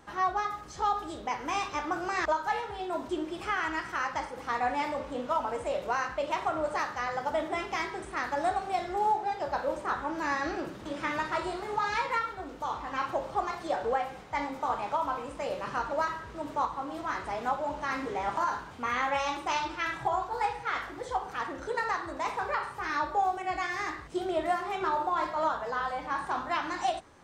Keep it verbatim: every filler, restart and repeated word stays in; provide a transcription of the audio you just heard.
ถ้าว่าชอบหญิงแบบแม่แอปมากๆแล้วก็ยังมีหนุ่มพิมพิธานะคะแต่สุดท้ายแล้วเนี่ยหนุ่มพิมก็ออกมาปฏิเสธว่าเป็นแค่คนรู้จักกันแล้วก็เป็นเพื่อนกันปรึกษากันเรื่องโรงเรียนลูกเรื่องเกี่ยวกับลูกสาวเท่านั้นอีกครั้งนะคะยังไม่ไว้รับหนุ่มต่อธนภพเข้ามาเกี่ยวด้วยแต่หนุ่มต่อเนี่ยก็ออกมาปฏิเสธนะคะเพราะว่าหนุ่มต่อเขามีหวานใจนอกวงการอยู่แล้วก็มาแรงแซงทางโค้งก็เลยค่ะคุณผู้ชมค่ะถึงขึ้นอันดับหนึ่งได้สำหรับสาวโบเมลดาที่มีเรื่องให้เมาส์มอยตลอดเวลาเลยค่ะสำหรับนางเอก